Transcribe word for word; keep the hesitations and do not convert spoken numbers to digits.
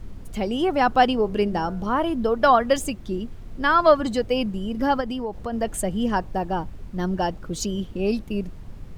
ಸ್ಥಳೀಯ ವ್ಯಾಪಾರಿ ಒಬ್ರಿಂದ ಭಾರಿ ದೊಡ್ಡ ಆರ್ಡರ್ ಸಿಕ್ಕಿ ನಾವ್ ಅವ್ರ್ ಜೊತೆ ದೀರ್ಘಾವಧಿ ಒಪ್ಪಂದಕ್ ಸಹಿ ಹಾಕ್ದಾಗ ನಮ್ಗಾದ್ ಖುಷಿ ಹೇಳ್ತೀರ್.